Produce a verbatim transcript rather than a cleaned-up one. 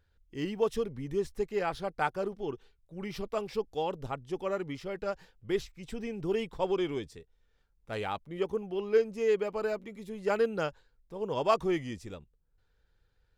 এই বছর বিদেশ থেকে আসা টাকার ওপর কুড়ি শতাংশ কর ধার্য করার বিষয়টা বেশ কিছুদিন ধরেই খবরে রয়েছে, তাই আপনি যখন বললেন যে এ ব্যাপারে আপনি কিছুই জানেন না, তখন অবাক হয়ে গিয়েছিলাম।